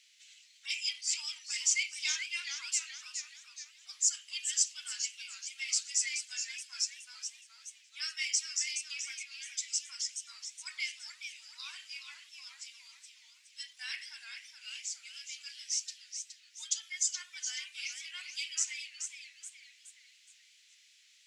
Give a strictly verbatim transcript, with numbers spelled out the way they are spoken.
मैं इन सौ रुपए से क्या क्या खा सकता हूँ उन सबकी लिस्ट बना लेंगे कि मैं इसमें से एक बर्गर खा सकता हूँ या मैं इसमें से एक पर्टिकुलर चीज खा सकता हूँ whatever you are able to consume with that हराए हराए you will make a list वो जो लिस्ट आप बनाएंगे फिर आप ये डिसाइड